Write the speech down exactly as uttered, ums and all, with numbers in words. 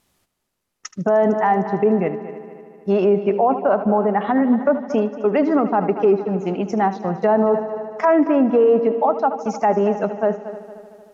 Bern and Tübingen. He is the author of more than one hundred fifty original publications in international journals, currently engaged in autopsy studies of first